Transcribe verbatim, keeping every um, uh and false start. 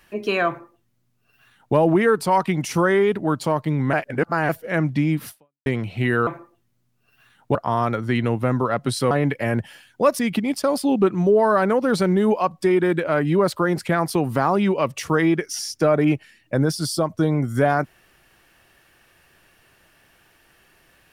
Thank you. Well, we are talking trade. We're talking F M D funding here. We're on the November episode. And let's see, can you tell us a little bit more? I know there's a new updated uh, U S Grains Council value of trade study, and this is something that